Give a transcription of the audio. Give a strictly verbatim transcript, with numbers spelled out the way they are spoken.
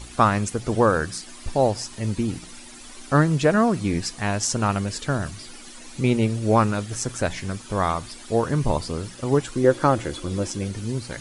finds that the words pulse and beat are in general use as synonymous terms, meaning one of the succession of throbs or impulses of which we are conscious when listening to music.